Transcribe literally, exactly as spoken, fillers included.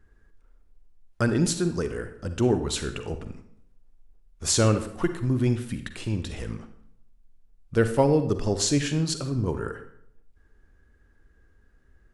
An instant later, a door was heard to open. The sound of quick-moving feet came to him. There followed the pulsations of a motor.